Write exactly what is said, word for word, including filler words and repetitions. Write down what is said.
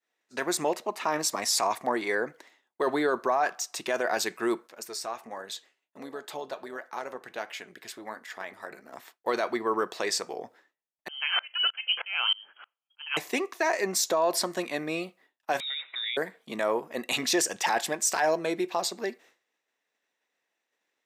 There was multiple times my sophomore year where we were brought together as a group, as the sophomores, and we were told that we were out of a production because we weren't trying hard enough, or that we were replaceable. I think that installed something in me, a, you know, an anxious attachment style maybe, possibly.